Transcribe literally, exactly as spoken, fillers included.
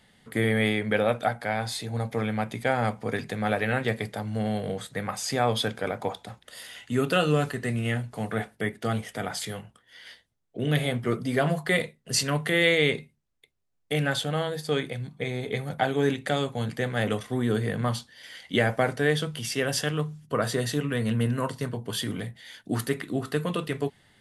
Que en verdad acá sí es una problemática por el tema de la arena, ya que estamos demasiado cerca de la costa. Y otra duda que tenía con respecto a la instalación. Un ejemplo, digamos que, sino que en la zona donde estoy es, eh, es algo delicado con el tema de los ruidos y demás. Y aparte de eso, quisiera hacerlo, por así decirlo, en el menor tiempo posible. ¿Usted, usted cuánto tiempo?